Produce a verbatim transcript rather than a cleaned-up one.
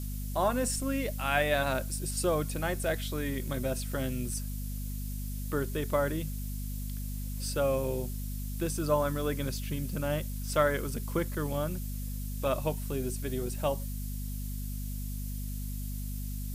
Honestly, I, uh, so tonight's actually my best friend's birthday party. So this is all I'm really going to stream tonight. Sorry it was a quicker one, but hopefully this video was helpful.